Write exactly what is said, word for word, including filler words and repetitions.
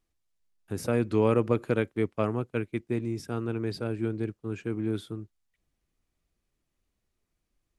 Hani sadece duvara bakarak ve parmak hareketleriyle insanlara mesaj gönderip konuşabiliyorsun.